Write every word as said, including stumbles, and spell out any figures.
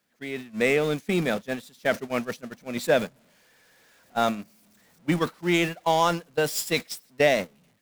created male and female, Genesis chapter one, verse number twenty-seven. Um, we were created on the sixth day.